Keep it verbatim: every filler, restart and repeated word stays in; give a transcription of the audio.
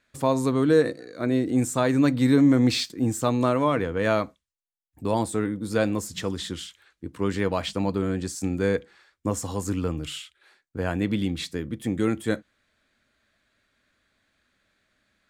Fazla böyle hani inside'ına girilmemiş insanlar var ya, veya Doğan Sörgüzel nasıl çalışır, bir projeye başlamadan öncesinde nasıl hazırlanır, veya ne bileyim işte bütün görüntü